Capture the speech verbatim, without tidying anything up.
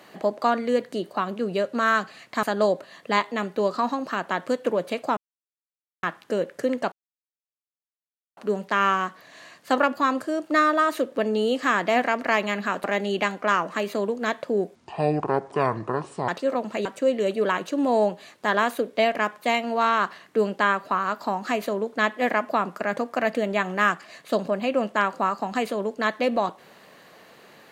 พบก้อนเลือดกีดขวางอยู่เยอะมากทำสลบและนำตัวเข้าห้องผ่าตัดเพื่อตรวจเช็คความอาจเกิดขึ้นกับดวงตาสำหรับความคืบหน้าล่าสุดวันนี้ค่ะได้รับรายงานข่าวกรณีดังกล่าวไฮโซลูกนัดถูกเข้ารับการรักษาที่โรงพยาบาลช่วยเหลืออยู่หลายชั่วโมงแต่ล่าสุดได้รับแจ้งว่าดวงตาขวาของไฮโซลูกนัดได้รับความกระทบกระเทือนอย่างหนักส่งผลให้ดวงตาขวาของไฮโซลูกนัดได้บอด